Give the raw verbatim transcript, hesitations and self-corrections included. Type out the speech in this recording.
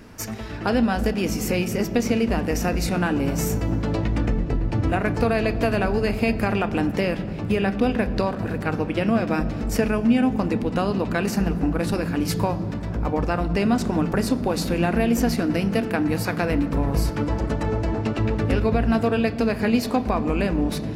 además de dieciséis especialidades adicionales. La rectora electa de la U D G, Carla Planter, y el actual rector, Ricardo Villanueva, se reunieron con diputados locales en el Congreso de Jalisco. Abordaron temas como el presupuesto y la realización de intercambios académicos. El gobernador electo de Jalisco, Pablo Lemus,